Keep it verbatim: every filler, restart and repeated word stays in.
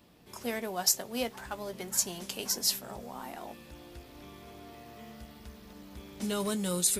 clear to us that we had probably been seeing cases for a while. No one knows for